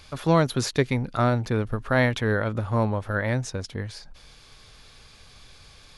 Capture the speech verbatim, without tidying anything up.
Florence was sticking on to the proprietor of the home of her ancestors.